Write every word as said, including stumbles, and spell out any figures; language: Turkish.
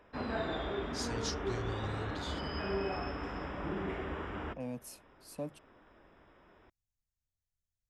Selçuklu'ya bağlıyoruz. Evet. Selçuk